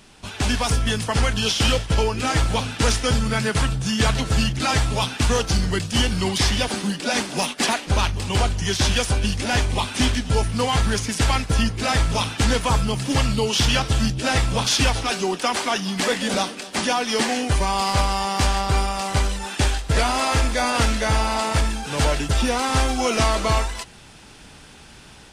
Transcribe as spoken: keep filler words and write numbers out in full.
Live a Spain from where they she up town like what? Western Union every day I do peak like what? Virgin where they know she a freak like what? Chat bad but nowadays she a speak like what? Teeth it rough now her brace his fan teeth like what? Never have no phone now she a tweet like what? She a fly out and fly in regular. Girl you move on. Gone, gone, gone. Nobody can hold her back.